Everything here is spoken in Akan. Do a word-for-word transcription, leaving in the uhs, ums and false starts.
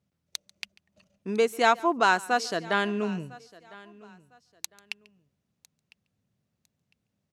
Mbesiafo baasa hyɛ dan no mu.